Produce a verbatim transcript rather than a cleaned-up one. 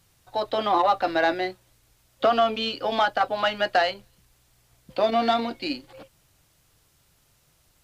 Ko tono awa cameraman. Tono bi o mata po mai matai. Tono namuti.